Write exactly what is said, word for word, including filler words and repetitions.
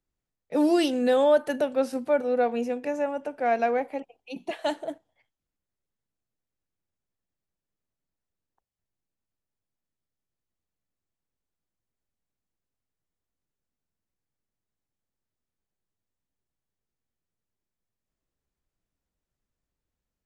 Uy, no, te tocó súper duro. A mí sí, aunque se me tocaba el agua calientita.